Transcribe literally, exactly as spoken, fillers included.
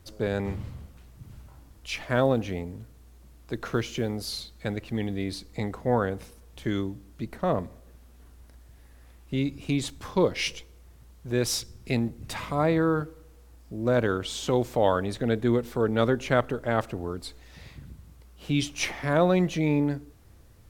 has been challenging the Christians and the communities in Corinth to become. He, he's pushed this entire letter so far, and he's going to do it for another chapter afterwards. He's challenging